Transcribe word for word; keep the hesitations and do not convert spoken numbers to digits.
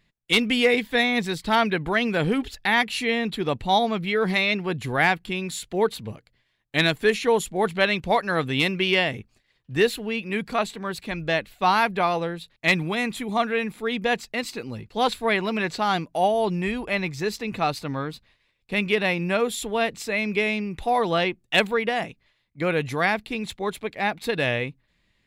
N B A fans, it's time to bring the hoops action to the palm of your hand with DraftKings Sportsbook, an official sports betting partner of the N B A. This week, new customers can bet five dollars and win two hundred in free bets instantly. Plus, for a limited time, all new and existing customers can get a no-sweat same-game parlay every day. Go to DraftKings Sportsbook app today